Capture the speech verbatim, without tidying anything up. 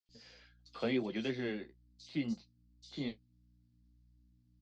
可以，我觉得是近近